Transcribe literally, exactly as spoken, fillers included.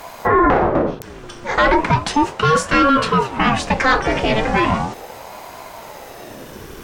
How to put toothpaste on your toothbrush the complicated way.